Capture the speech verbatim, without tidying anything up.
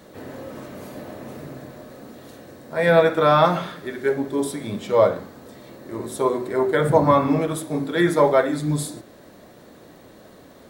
Aí na letra A, ele perguntou o seguinte, olha, eu, sou, eu quero formar números com três algarismos